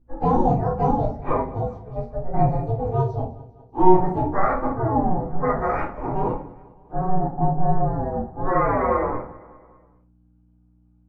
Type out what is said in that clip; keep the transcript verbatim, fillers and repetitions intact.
Tem, não tem isso, cara. Não tem esse tipo de estudo no Brasil. Simplesmente é, você passa por um, uma máquina, né? Um, um, uma...